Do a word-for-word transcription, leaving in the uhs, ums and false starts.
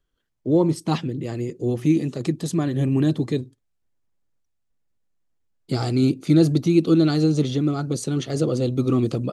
وهو مستحمل. يعني هو في، انت اكيد تسمع عن الهرمونات وكده. يعني في ناس بتيجي تقول لي انا عايز انزل الجيم معاك بس انا مش عايز ابقى زي البيج رامي. طب